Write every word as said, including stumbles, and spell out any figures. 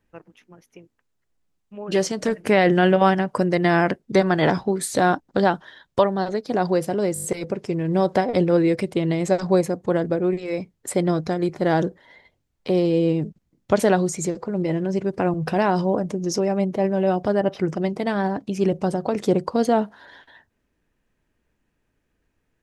dar mucho más tiempo. Yo Mucho. siento que a él no lo van a condenar de manera justa, o sea, por más de que la jueza lo desee, porque uno nota el odio que tiene esa jueza por Álvaro Uribe, se nota literal, eh, parce, la justicia colombiana no sirve para un carajo, entonces obviamente a él no le va a pasar absolutamente nada, y si le pasa cualquier cosa,